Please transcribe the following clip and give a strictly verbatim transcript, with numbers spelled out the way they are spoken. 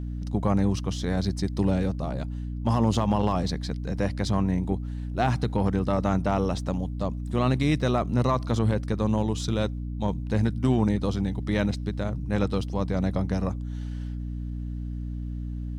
kukaan ei usko siihen ja sit siitä tulee jotain ja mä haluan samanlaiseksi, että et ehkä se on niinku lähtökohdilta jotain tällaista, mutta kyllä ainakin itsellä ne ratkaisuhetket on ollut silleen, että mä oon tehnyt duunia tosi niinku pienestä pitää neljätoistavuotiaan ekan kerran